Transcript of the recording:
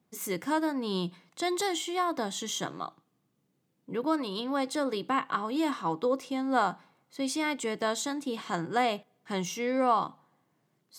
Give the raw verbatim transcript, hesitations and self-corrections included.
此刻的你真正需要的是什么？如果你因为这礼拜熬夜好多天了，所以现在觉得身体很累、很虚弱，